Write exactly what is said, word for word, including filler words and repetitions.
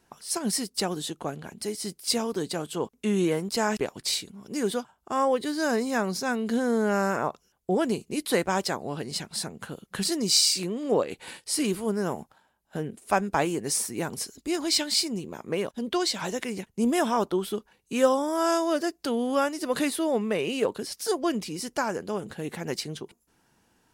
上一次教的是观感，这次教的叫做语言加表情。例如说啊，我就是很想上课啊，我问你，你嘴巴讲我很想上课，可是你行为是一副那种很翻白眼的死样子，别人会相信你吗？没有。很多小孩在跟你讲你没有好好读书，有啊，我有在读啊，你怎么可以说我没有？可是这问题是大人都很可以看得清楚。